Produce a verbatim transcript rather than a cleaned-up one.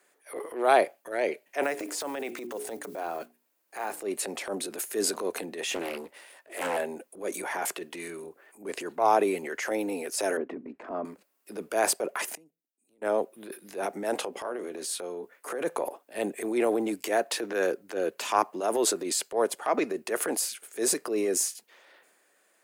Right, right. And I think so many people think about athletes in terms of the physical conditioning and what you have to do with your body and your training, et cetera, to become the best. But I think, you know, th- that mental part of it is so critical. And, and, you know, when you get to the, the top levels of these sports, probably the difference physically is